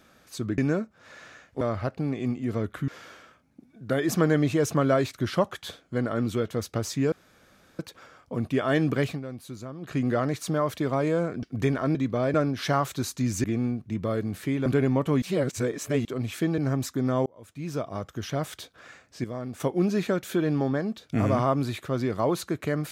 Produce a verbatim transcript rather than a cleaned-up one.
zu Beginn hatten in ihrer Küche. Da ist man nämlich erstmal leicht geschockt, wenn einem so etwas passiert. Und die einen brechen dann zusammen, kriegen gar nichts mehr auf die Reihe. Den anderen, die beiden, schärft es die Sinn, die beiden Fehler. Unter dem Motto, ja, yes, er ist nicht. Und ich finde, sie haben es genau auf diese Art geschafft. Sie waren verunsichert für den Moment, mhm. aber haben sich quasi rausgekämpft